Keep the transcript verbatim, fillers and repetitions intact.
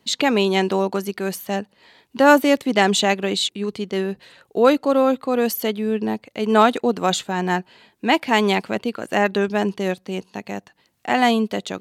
és keményen dolgozik ősszel, de azért vidámságra is jut idő. Olykor-olykor összegyűlnek egy nagy odvasfánál, meghányják vetik az erdőben történteket. Eleinte csak